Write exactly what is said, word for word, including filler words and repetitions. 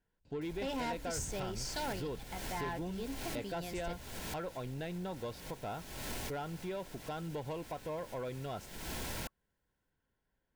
পৰিৱেশ এলেকাৰ স্থান য'ত চেগুন একাচিয়া আৰু অন্যান্য গছ থকা ক্ৰান্তীয় শুকান বহল পাতৰ অৰণ্য আছে